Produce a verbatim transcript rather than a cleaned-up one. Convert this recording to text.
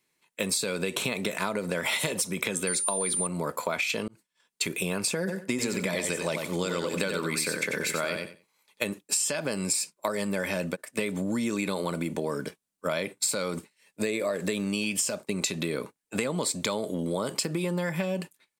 And so they can't get out of their heads because there's always one more question to answer. These, These are the guys, guys that, like, like literally, they're, they're the researchers, researchers right? right? And sevens are in their head, but they really don't want to be bored, right? So they are, they need something to do. They almost don't want to be in their head,